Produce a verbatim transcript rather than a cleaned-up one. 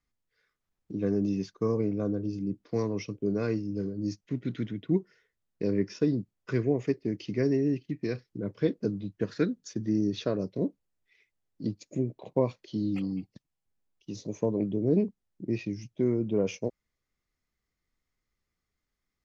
Il analyse les scores, il analyse les points dans le championnat, il analyse tout, tout, tout, tout, tout. Et avec ça, il prévoit en fait euh, qui gagne et qui perd. Mais après, t'as d'autres personnes, c'est des charlatans. Ils te font croire qu'ils qu'ils sont forts dans le domaine, mais c'est juste euh, de la chance.